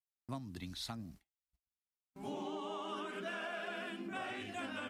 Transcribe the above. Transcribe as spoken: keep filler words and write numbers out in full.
Vandringssang. Hvor den veien